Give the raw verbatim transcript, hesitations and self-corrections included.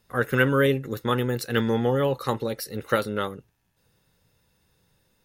are commemorated with monuments and a memorial complex in Krasnodon.